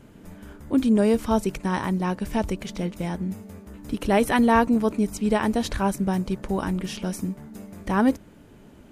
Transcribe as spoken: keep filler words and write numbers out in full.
und die neue Fahrsignalanlage fertiggestellt werden. Die Gleisanlagen wurden jetzt wieder an das Straßenbahndepot angeschlossen. Damit